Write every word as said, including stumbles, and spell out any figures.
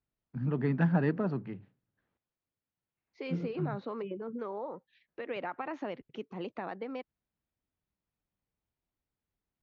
¿Lo que necesitas arepas o qué? Sí, sí, más o menos, no. Pero era para saber qué tal estabas de